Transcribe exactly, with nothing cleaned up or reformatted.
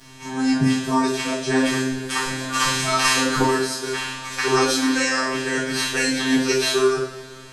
Because the gender, of course, the Russian down here in the space music, sir.